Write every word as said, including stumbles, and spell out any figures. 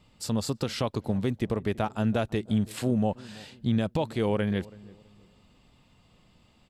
sono sotto shock con venti proprietà andate in fumo in poche ore nel